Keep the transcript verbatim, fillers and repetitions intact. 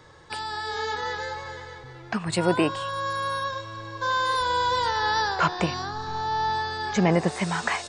तो मुझे वो देगी। तो अब दे जो मैंने तुझसे मांगा है।